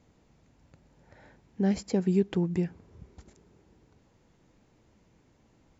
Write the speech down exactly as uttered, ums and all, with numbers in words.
настя в ютубе